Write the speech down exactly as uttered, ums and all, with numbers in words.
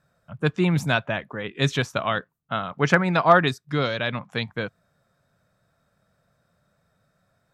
The theme's not that great. It's just the art, uh, which I mean, the art is good. I don't think that